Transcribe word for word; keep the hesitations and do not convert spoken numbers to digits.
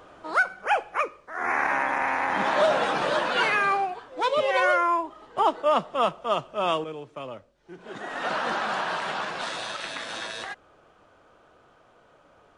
Little feller.